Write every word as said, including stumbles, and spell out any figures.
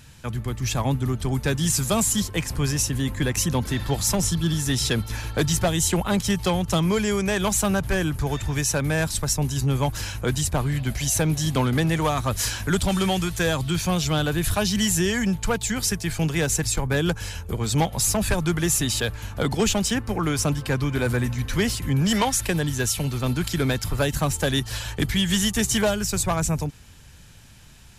Du Poitou-Charentes de l'autoroute A dix, Vinci exposait ses véhicules accidentés pour sensibiliser. Disparition inquiétante, un Moléonais lance un appel pour retrouver sa mère, soixante-dix-neuf ans, disparue depuis samedi dans le Maine-et-Loire. Le tremblement de terre de fin juin l'avait fragilisé, une toiture s'est effondrée à Celles-sur-Belle, heureusement sans faire de blessés. Gros chantier pour le syndicat d'eau de la vallée du Thouet, une immense canalisation de vingt-deux kilomètres va être installée. Et puis visite estivale ce soir à Saint-Antoine.